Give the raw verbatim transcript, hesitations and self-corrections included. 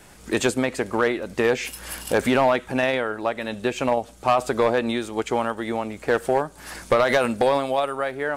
It just makes a great dish. If you don't like penne or like an additional pasta, go ahead and use which one you want you care for. But I got boiling water right here.